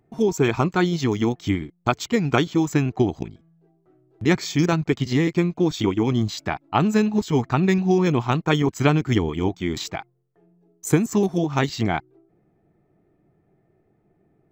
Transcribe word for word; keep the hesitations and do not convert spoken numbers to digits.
法制反対以上要求、立憲代表選候補に。略集団的自衛権行使を容認した安全保障関連法への反対を貫くよう要求した。戦争法廃止が